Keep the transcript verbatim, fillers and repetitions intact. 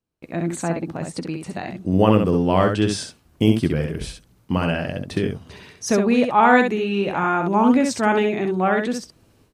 an exciting place to be today. One of the largest incubators, might I add, too. So we are the uh, longest running and largest